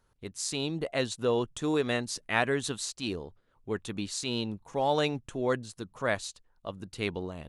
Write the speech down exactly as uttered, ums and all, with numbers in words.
It seemed as though two immense adders of steel were to be seen crawling towards the crest of the tableland.